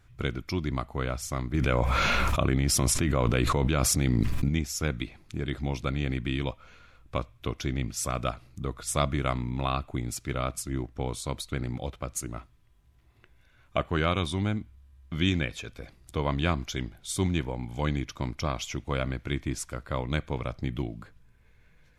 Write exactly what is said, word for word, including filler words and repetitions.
pred čudima koja sam video, ali nisam stigao da ih objasnim ni sebi, jer ih možda nije ni bilo, pa to činim sada, dok sabiram mlaku inspiraciju po sopstvenim otpacima. Ako ja razumem, vi nećete, to vam jamčim sumnjivom vojničkom čašću koja me pritiska kao nepovratni dug.